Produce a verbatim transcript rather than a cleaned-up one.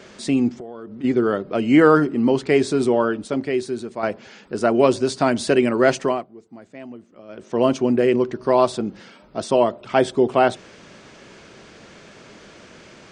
seen for either a, a year in most cases, or in some cases, if I, as I was this time, sitting in a restaurant with my family uh, for lunch one day and looked across and I saw a high school class.